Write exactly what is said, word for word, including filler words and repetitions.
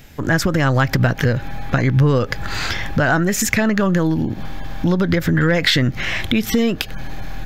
That's one thing I liked about the about your book. But um, this is kind of going a little, little bit different direction. Do you think